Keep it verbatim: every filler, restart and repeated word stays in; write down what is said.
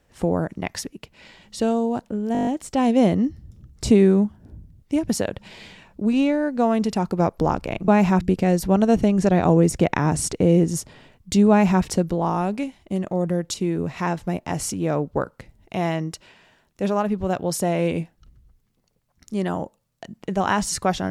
for next week. So let's dive in to the episode. We're going to talk about blogging. I have because one of the things that I always get asked is, do I have to blog in order to have my S E O work? And there's a lot of people that will say, you know, they'll ask this question